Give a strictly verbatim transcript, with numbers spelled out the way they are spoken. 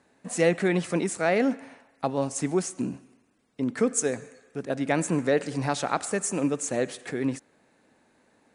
König von Israel, aber sie wussten, in Kürze wird er die ganzen weltlichen Herrscher absetzen und wird selbst König.